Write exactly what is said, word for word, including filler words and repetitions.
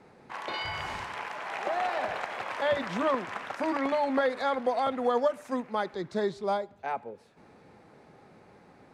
Yeah. Hey, Drew, Fruit of the Loom made edible underwear. What fruit might they taste like? Apples.